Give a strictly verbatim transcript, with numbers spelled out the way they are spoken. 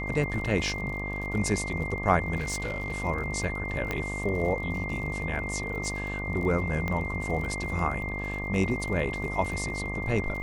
A deputation, consisting of the Prime Minister, the Foreign Secretary, four leading financiers, and a well-known nonconformist divine, made its way to the offices of the paper.